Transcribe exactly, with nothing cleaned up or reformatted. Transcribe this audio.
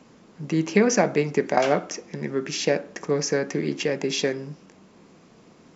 Details are being developed and will be shared closer to each edition.